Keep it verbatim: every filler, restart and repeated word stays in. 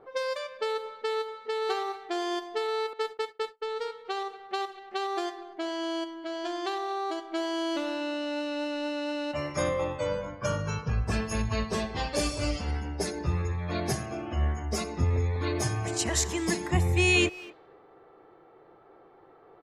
чашки на кофе.